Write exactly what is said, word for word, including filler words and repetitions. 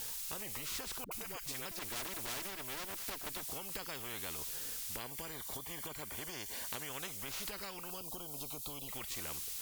আমি বিশ্বাস করতে পারছি না যে গাড়ির বাইরের মেরামতটা কত কম টাকায় হয়ে গেল। বাম্পারের ক্ষতির কথা ভেবে আমি অনেক বেশি টাকা অনুমান করে নিজেকে তৈরি করছিলাম।